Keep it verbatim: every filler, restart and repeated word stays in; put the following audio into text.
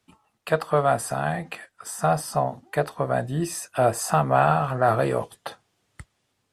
quatre-vingt-cinq, cinq cent quatre-vingt-dix à Saint-Mard-la-Réorthe